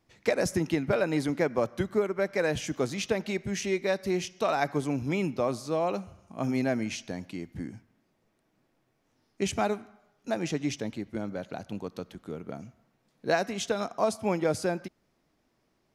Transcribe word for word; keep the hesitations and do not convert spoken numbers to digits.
Keresztényként belenézünk ebbe a tükörbe, keressük az istenképűséget, és találkozunk mindazzal, ami nem istenképű. És már nem is egy istenképű embert látunk ott a tükörben. De hát Isten azt mondja a Szent